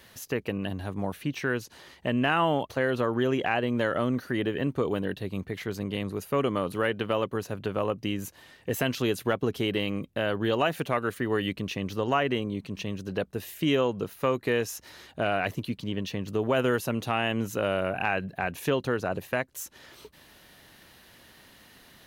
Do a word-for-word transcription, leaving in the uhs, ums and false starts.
stick and, and have more features. And now players are really adding their own creative input when they're taking pictures in games with photo modes, right? Developers have developed these, essentially it's replicating uh, real-life photography where you can change the lighting, you can change the depth of field, the focus. Uh, I think you can even change the weather sometimes, uh, add add filters, add effects.